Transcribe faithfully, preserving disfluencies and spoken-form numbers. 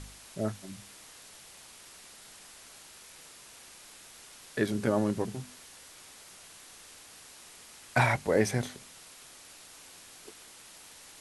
Ajá. Es un tema muy importante. Ah, puede ser.